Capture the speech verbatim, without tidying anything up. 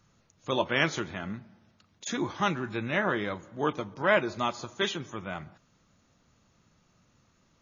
Philip answered him, Two hundred denarii of worth of bread is not sufficient for them,